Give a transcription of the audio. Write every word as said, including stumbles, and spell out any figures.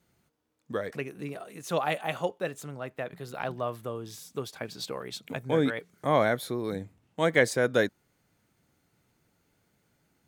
Right. Like, you know, so I, I hope that it's something like that because I love those those types of stories. I think well, they're great. Oh, absolutely. Well, like I said, like